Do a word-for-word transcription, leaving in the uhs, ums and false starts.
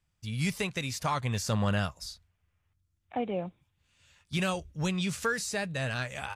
Do you think that he's talking to someone else? I do. You know, when you first said that, I uh,